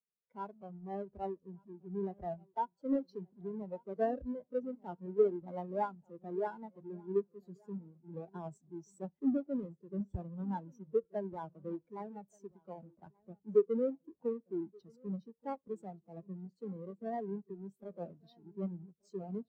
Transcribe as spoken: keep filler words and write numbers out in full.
Carbon Neutral entro il duemilatrenta sono il centro di nuove quaderne presentato ieri dall'Alleanza Italiana per lo Sviluppo Sostenibile, A S B I S. Il documento contiene un'analisi dettagliata dei Climate City Contract, i documenti con cui ciascuna città presenta alla Commissione europea gli impegni strategici, i piani di azione